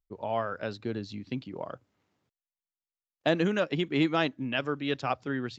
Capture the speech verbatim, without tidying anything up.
are as good as you think you are. And who knows, he he might never be a top three receiver.